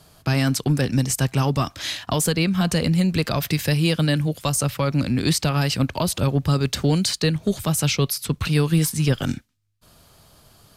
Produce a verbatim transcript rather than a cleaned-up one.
Bayerns Umweltminister Glauber. Außerdem hat er in Hinblick auf die verheerenden Hochwasserfolgen in Österreich und Osteuropa betont, den Hochwasserschutz zu priorisieren.